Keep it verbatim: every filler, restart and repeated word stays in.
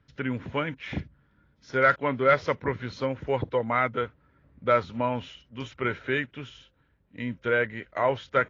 triunfante será quando essa profissão for tomada das mãos dos prefeitos e entregue aos técnicos.